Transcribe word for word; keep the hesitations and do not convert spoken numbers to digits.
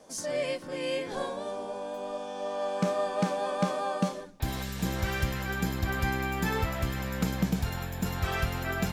safely home.